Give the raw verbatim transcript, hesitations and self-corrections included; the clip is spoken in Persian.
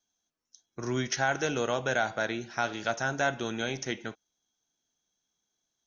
رویکرد لورا به رهبری حقیقتا در دنیای تکنوکراسی